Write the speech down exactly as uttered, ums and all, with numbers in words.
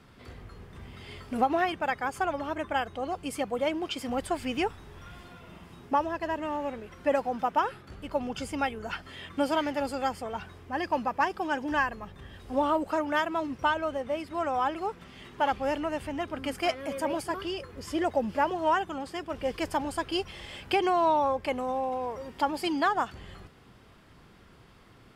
Nos vamos a ir para casa, lo vamos a preparar todo y si apoyáis muchísimo estos vídeos, vamos a quedarnos a dormir, pero con papá y con muchísima ayuda, no solamente nosotras solas, ¿vale? Con papá y con alguna arma. Vamos a buscar un arma, un palo de béisbol o algo para podernos defender, porque es que estamos aquí, si lo compramos o algo, no sé, porque es que estamos aquí que no, que no, estamos sin nada.